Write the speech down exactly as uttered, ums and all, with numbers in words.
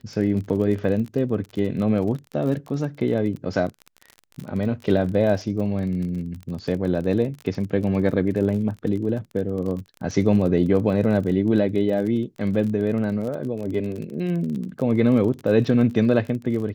soy un poco diferente porque no me gusta ver cosas que ya vi. O sea, a menos que las vea así como en, no sé, pues en la tele, que siempre como que repiten las mismas películas, pero así como de yo poner una película que ya vi en vez de ver una nueva, como que, mm, como que no me gusta. De hecho, no entiendo a la gente que, por